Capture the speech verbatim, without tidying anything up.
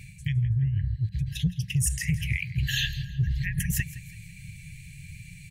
in the room, the clock is ticking. Everything